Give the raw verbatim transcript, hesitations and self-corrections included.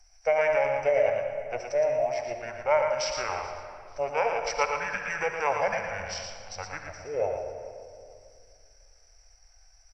Fine on gone, the farmers will be madly scared, for they'll expect me to eat up their honeybees, as I did before.